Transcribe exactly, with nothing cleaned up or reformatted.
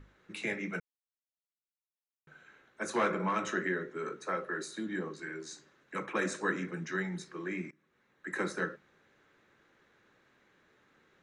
can't even. That's why the mantra here at the Tyler Perry Studios is a place where even dreams believe, because they're